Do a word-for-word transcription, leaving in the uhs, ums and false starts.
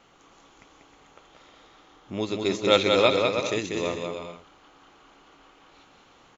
Музыка из Стражей Галактики, часть два.